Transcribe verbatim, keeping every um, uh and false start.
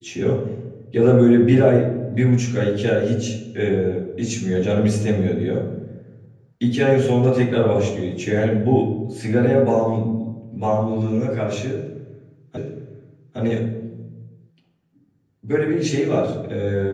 içiyor. Ya da böyle bir ay, bir buçuk ay, iki ay hiç e, içmiyor, canım istemiyor diyor. İki ay sonra tekrar başlıyor içiyor. Yani bu sigaraya bağım, bağımlılığına karşı hani böyle bir şey var. E,